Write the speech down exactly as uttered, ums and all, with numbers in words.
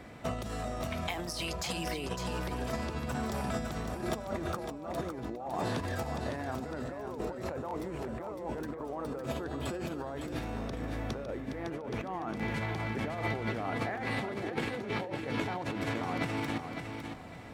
M Z T V. This song is called Nothing Is Lost, and I'm going to go to a place I don't usually go. I'm going to go to one of the circumcision rites, the Evangel of John, the Gospel of John. Actually, it's really called the Account of John.